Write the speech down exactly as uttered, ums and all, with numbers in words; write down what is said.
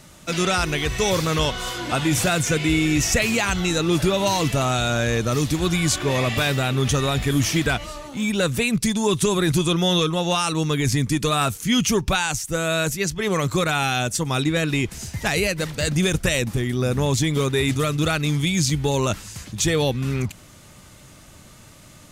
Duran che tornano a distanza di sei anni dall'ultima volta e dall'ultimo disco. La band ha annunciato anche l'uscita il ventidue ottobre in tutto il mondo del nuovo album che si intitola Future Past. Si esprimono ancora insomma a livelli, dai, è, è divertente il nuovo singolo dei Duran Duran, Invisible. Dicevo,